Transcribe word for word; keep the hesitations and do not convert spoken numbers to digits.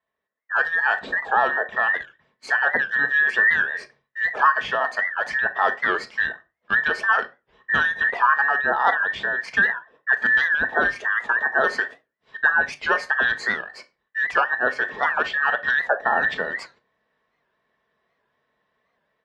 As we had to acquire your planet, some of the previous years, you plan a shot at your outpost too. But guess what? You can plan on your auto insurance too, with the new post from Progressive. Now it's just for insurance. You tell Progressive how much you want to pay for car insurance.